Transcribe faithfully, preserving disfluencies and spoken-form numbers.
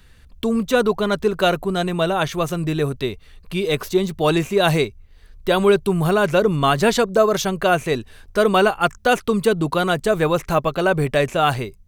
तुमच्या दुकानातील कारकूनाने मला आश्वासन दिले होते की एक्सचेंज पॉलिसी आहे, त्यामुळे तुम्हाला जर माझ्या शब्दावर शंका असेल तर मला आत्ताच तुमच्या दुकानाच्या व्यवस्थापकाला भेटायचं आहे.